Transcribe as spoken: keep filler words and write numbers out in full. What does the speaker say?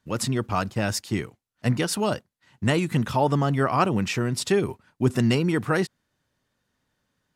what's in your podcast queue. And guess what? Now you can call them on your auto insurance too with the Name Your Price.